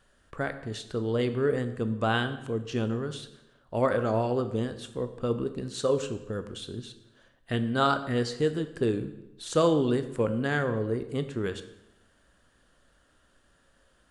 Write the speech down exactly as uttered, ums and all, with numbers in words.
Practice to labor and combine for generous, or at all events for public and social purposes, and not as hitherto solely for narrowly interest